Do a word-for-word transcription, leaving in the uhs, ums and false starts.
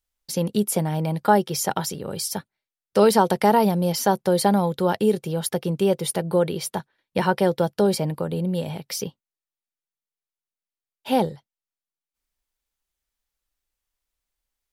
itsenäinen kaikissa asioissa. Toisaalta käräjämies saattoi sanoutua irti jostakin tietystä godista ja hakeutua toisen godin mieheksi. Hell.